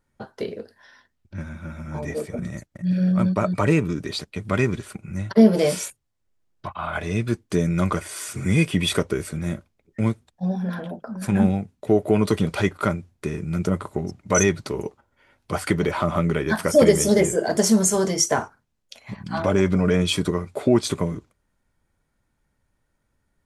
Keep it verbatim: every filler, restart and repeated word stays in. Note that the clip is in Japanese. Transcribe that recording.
っていう。ああ、ですよね。うあ、バ、ーん、バレー部でしたっけ？バレー部ですもんね。バレー部です。バレー部ってなんかすげえ厳しかったですよね。おそうなのかな。その高校の時の体育館ってなんとなくこうバレー部とバスケ部で半々ぐらいであ、使ってるイそうです、メージで、そうです。私もそうでした。あの、バレー部の練習とかコーチとかも